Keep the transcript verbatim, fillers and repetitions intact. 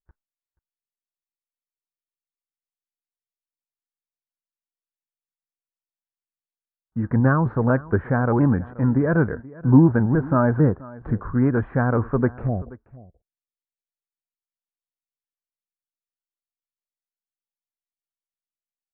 You can now select the shadow image in the editor, move and resize it to create a shadow for the cat.